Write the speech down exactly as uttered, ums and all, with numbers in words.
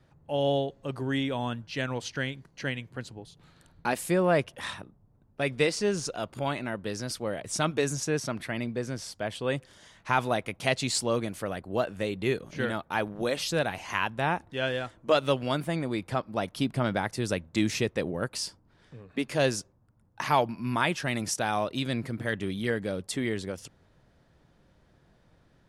all agree on general strength training principles? I feel like like this is a point in our business where some businesses, some training business especially, have like a catchy slogan for like what they do. Sure. You know, I wish that I had that. Yeah, yeah. But the one thing that we come, like keep coming back to is like do shit that works. Mm. Because how my training style, even compared to a year ago, two years ago, th-